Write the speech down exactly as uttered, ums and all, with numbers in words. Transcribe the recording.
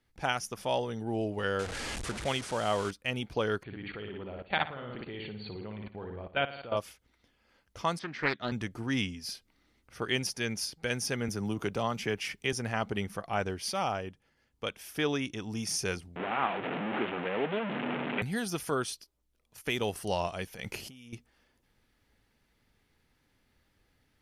passed the following rule where for twenty-four hours, any player could be traded without cap ramifications, so we don't need to worry about that stuff. Concentrate on degrees. For instance, Ben Simmons and Luka Doncic isn't happening for either side, but Philly at least says, wow, Luka's available? And here's the first fatal flaw, I think. He